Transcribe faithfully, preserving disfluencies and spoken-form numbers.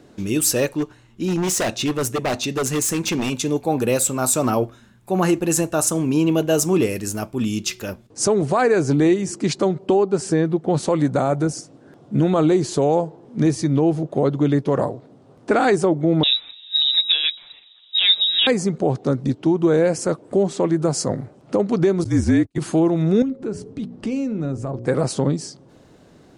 meio século e iniciativas debatidas recentemente no Congresso Nacional, como a representação mínima das mulheres na política. São várias leis que estão todas sendo consolidadas numa lei só, nesse novo Código Eleitoral. Traz algumas... O mais importante de tudo é essa consolidação. Então podemos dizer que foram muitas pequenas alterações